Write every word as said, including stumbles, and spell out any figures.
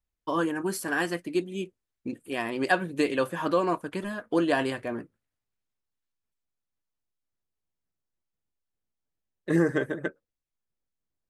اه يعني بص انا عايزك تجيب لي يعني من قبل ابتدائي، لو في حضانه فاكرها قول لي عليها كمان.